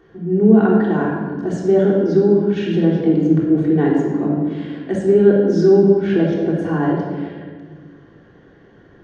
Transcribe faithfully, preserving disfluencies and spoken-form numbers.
Nur am Klagen. Es wäre so schwierig, in diesen Beruf hineinzukommen. Es wäre so schlecht bezahlt.